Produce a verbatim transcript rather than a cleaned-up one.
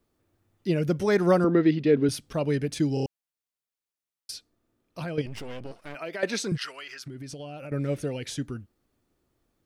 you know, the Blade Runner movie he did was probably a bit too low. Highly enjoyable. Like, I just enjoy his movies a lot. I don't know if they're like super